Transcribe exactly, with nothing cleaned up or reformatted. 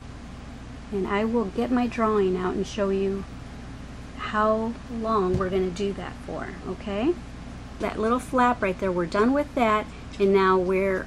And I will get my drawing out and show you how long we're going to do that for, okay? That little flap right there, we're done with that, and now we're